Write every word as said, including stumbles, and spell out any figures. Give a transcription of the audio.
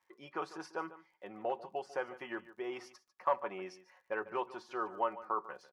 ecosystem and multiple seven-figure based companies that are built to serve one purpose.